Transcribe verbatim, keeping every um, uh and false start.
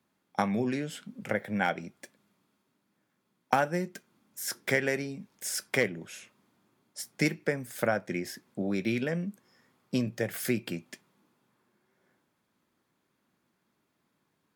Amulius regnavit. Adet sceleri scelus, stirpem fratris virilem interficit.